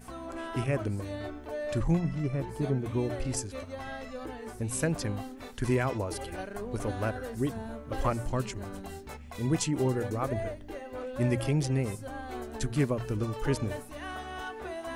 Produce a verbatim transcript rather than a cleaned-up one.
He had the man, to whom he had given the gold pieces found, and sent him to the outlaws' camp with a letter written upon parchment, in which he ordered Robin Hood, in the king's name, to give up the little prisoner